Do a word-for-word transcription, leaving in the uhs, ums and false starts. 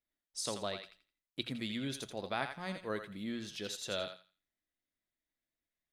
So like, it can be used to pull the back line, or it can be used just to